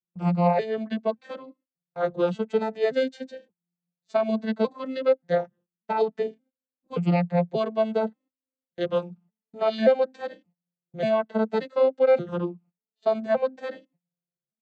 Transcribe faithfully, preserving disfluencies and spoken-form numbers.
IMD ପକ୍ଷରୁ ଆଗୁଆ ସୂଚନା ଦିଆଯାଇଛି ଯେ ସାମୁଦ୍ରିକ ଘୂର୍ଣ୍ଣିବାତ୍ୟା ତାଉତେ ଗୁଜରାଟ ପୋରବନ୍ଦର ଏବଂ ନଲିଆ ମଧ୍ୟରେ ମେ ଅଠର ତାରିଖ ଅପରାହ୍ନରୁ ସନ୍ଧ୍ୟା ମଧ୍ୟରେ